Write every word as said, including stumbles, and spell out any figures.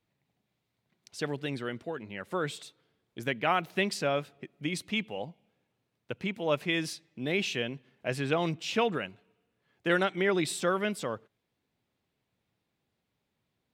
Several things are important here. First is that God thinks of these people, the people of his nation, as his own children. They're not merely servants or